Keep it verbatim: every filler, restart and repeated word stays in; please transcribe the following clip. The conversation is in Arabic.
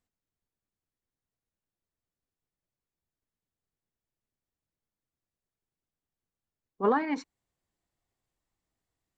والله انا